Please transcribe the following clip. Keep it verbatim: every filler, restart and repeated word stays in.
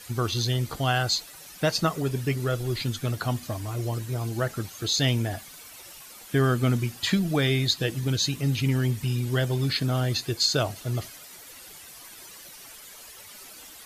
versus in class. That's not where the big revolution is going to come from. I want to be on record for saying that. There are going to be two ways that you're going to see engineering be revolutionized itself. And the